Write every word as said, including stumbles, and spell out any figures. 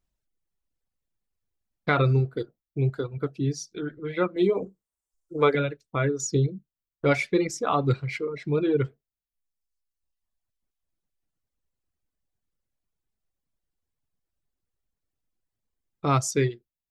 Cara, nunca, nunca, nunca fiz. Eu, eu já vi uma galera que faz assim. Eu acho diferenciado, acho, acho maneiro. Ah, sei.